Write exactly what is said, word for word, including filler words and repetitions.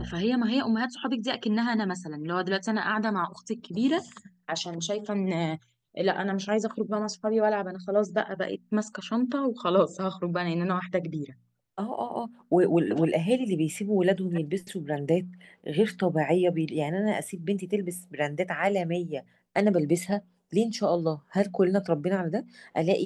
فهي ما هي امهات صحابك دي اكنها انا مثلا، اللي هو دلوقتي انا قاعده مع اختي الكبيره عشان شايفه ان لا انا مش عايزه اخرج بقى مع صحابي والعب، انا خلاص بقى بقيت ماسكه شنطه وخلاص هخرج بقى لان انا واحده كبيره. اه اه اه و- وال- والاهالي اللي بيسيبوا ولادهم يلبسوا براندات غير طبيعيه، بي... يعني انا اسيب بنتي تلبس براندات عالميه انا بلبسها؟ ليه؟ ان شاء الله هل كلنا اتربينا على ده؟ الاقي